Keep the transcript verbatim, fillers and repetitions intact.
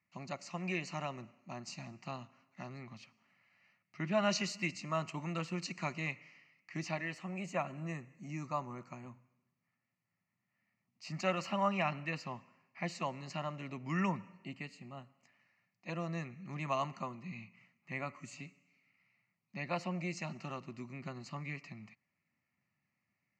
정작 섬길 사람은 많지 않다라는 거죠. 불편하실 수도 있지만 조금 더 솔직하게 그 자리를 섬기지 않는 이유가 뭘까요? 진짜로 상황이 안 돼서 할 수 없는 사람들도 물론 있겠지만 때로는 우리 마음 가운데 내가 굳이 내가 섬기지 않더라도 누군가는 섬길 텐데